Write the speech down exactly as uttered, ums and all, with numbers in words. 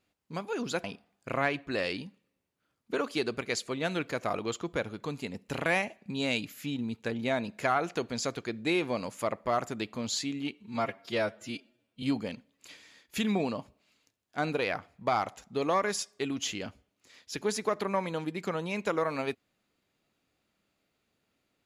Ma voi usate Rai Play? Ve lo chiedo perché sfogliando il catalogo ho scoperto che contiene tre miei film italiani cult e ho pensato che devono far parte dei consigli marchiati Jugend. Film uno, Andrea, Bart, Dolores e Lucia. Se questi quattro nomi non vi dicono niente, allora non avete